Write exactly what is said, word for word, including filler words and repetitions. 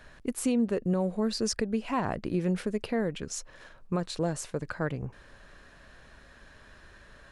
It seemed that no horses could be had, even for the carriages, much less for the carting.